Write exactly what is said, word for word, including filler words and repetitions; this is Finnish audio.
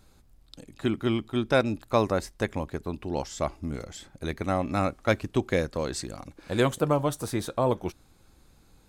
Kyllä, kyllä, kyllä tämän kaltaiset teknologiat on tulossa myös. Eli nämä, on, nämä kaikki tukee toisiaan. Eli onko tämä vasta siis alku?